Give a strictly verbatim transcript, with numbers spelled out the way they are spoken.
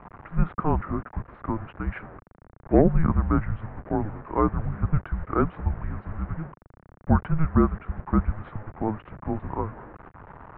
to this contract with the Scottish nation. All the other measures of the Parliament either were hitherto absolutely insignificant, or tended rather to the prejudice of the Protestant cause in Ireland.